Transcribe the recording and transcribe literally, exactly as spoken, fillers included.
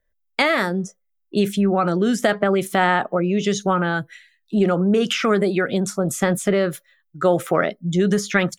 And if you want to lose that belly fat or you just want to, you know, make sure that you're insulin sensitive, go for it. Do the strength